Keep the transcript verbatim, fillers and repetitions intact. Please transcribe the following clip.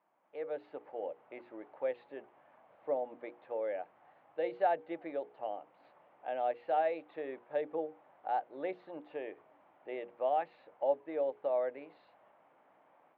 Ever support is requested from Victoria. These are difficult times, and I say to people, uh, listen to the advice of the authorities,